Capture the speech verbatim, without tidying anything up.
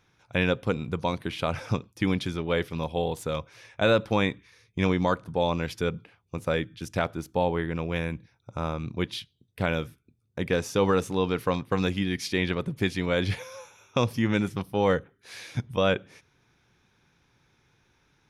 I ended up putting the bunker shot out two inches away from the hole. So at that point, you know, we marked the ball and understood once I just tapped this ball, we were going to win, um, which kind of, I guess, sobered us a little bit from, from the heated exchange about the pitching wedge a few minutes before. But